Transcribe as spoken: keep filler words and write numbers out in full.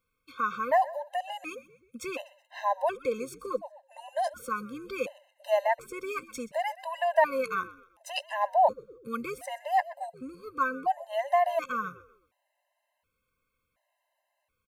ᱦᱟᱦᱟᱲᱟ ᱩᱛᱟᱹᱨ ᱞᱮᱱᱟᱹᱧ ᱡᱮ ᱦᱟᱵᱚᱞ ᱴᱮᱞᱤᱥᱠᱳᱯ ᱱᱩᱱᱟᱹᱜ ᱥᱟᱺᱜᱤᱧ ᱨᱮ ᱜᱮᱞᱟᱠᱥᱤ ᱨᱮᱭᱟᱜ ᱪᱤᱛᱟᱹᱨᱮ ᱛᱩᱞᱟᱹᱣ ᱫᱟᱲᱮᱭᱟᱜᱼᱟ ᱡᱮ ᱟᱵᱚ ᱚᱸᱰᱮ ᱥᱮᱱ ᱨᱮᱭᱟᱜ ᱠᱩᱠᱢᱩ ᱦᱚᱸ ᱵᱟᱝᱵᱚᱱ ᱧᱮᱞ ᱫᱟᱲᱮᱭᱟᱜᱼᱟ ᱾